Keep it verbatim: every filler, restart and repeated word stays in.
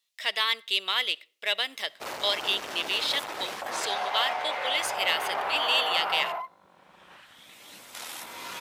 खदान के मालिक, प्रबंधक और एक निवेशक को सोमवार को पुलिस हिरासत में ले लिया गया।